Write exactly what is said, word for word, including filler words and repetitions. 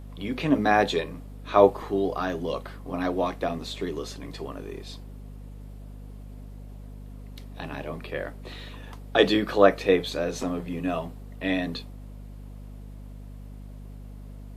You can imagine how cool I look when I walk down the street listening to one of these. And I don't care. I do collect tapes, as some of you know, and